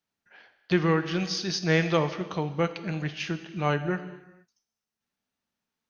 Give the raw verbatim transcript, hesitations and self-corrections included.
Divergence is named after Kullback and Richard Leibler.